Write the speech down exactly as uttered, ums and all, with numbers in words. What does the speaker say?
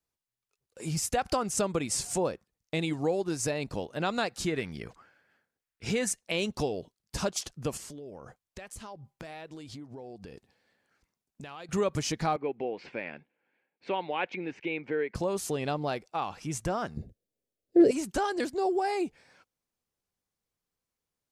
he stepped on somebody's foot and he rolled his ankle. And I'm not kidding you. His ankle touched the floor. That's how badly he rolled it. Now, I grew up a Chicago Bulls fan. So I'm watching this game very closely, and I'm like, oh, he's done. He's done. There's no way.